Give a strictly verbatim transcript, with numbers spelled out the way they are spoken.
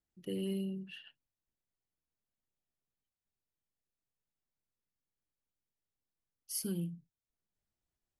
Deus. Sim.